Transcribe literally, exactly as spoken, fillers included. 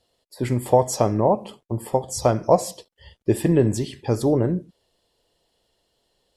Zwischen Pforzheim-Nord und Pforzheim-Ost befinden sich Personen-